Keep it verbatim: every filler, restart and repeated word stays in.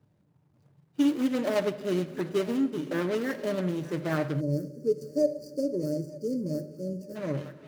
He even advocated forgiving the earlier enemies of Valdemar, which helped stabilize Denmark internally.